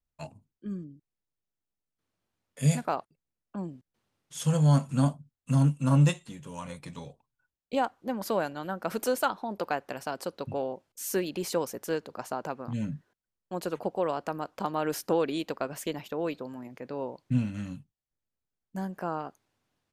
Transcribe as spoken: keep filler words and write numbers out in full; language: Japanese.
うん。なんえ、か、うん。それは、な、なん、なんでっていうとあれやけど、いや、でもそうやんな。なんか普通さ、本とかやったらさ、ちょっとこう、推理小説とかさ、多分、うん、もうちょっと心温ま、たまるストーリーとかが好きな人多いと思うんやけど、うん、うん。なんか、